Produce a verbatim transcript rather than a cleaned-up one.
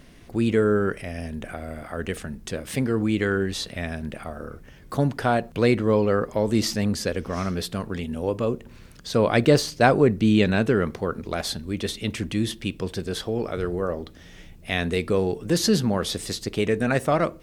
weeder and uh, our different uh, finger weeders and our comb cut, blade roller, all these things that agronomists don't really know about. So I guess that would be another important lesson. We just introduce people to this whole other world, and they go, this is more sophisticated than I thought it